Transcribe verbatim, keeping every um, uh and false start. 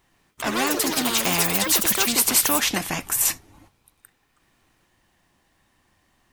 around in each area to produce distortion effects.